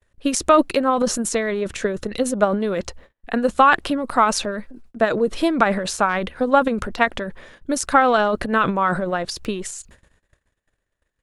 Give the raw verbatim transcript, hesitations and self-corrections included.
He spoke in all the sincerity of truth, and Isabel knew it, and the thought came across her that with him by her side, her loving protector, Miss Carlyle could not mar her life's peace.